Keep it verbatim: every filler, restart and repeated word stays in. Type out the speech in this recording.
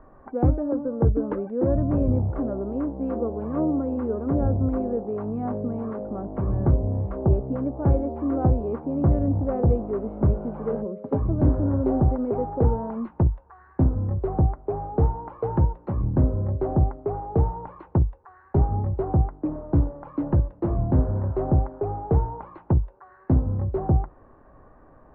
Sizler de hazırladığım videoları beğenip kanalımı izleyip abone olmayı, yorum yazmayı ve beğeni yazmayı unutmazsınız. Yepyeni paylaşımlar, yepyeni görüntülerle görüşmek üzere. Hoşçakalın, kanalımı izlemede kalın.